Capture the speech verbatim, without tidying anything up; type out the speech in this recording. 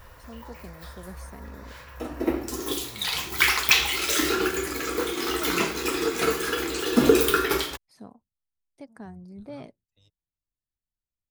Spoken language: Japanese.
その時の忙しさによる。そうって感じで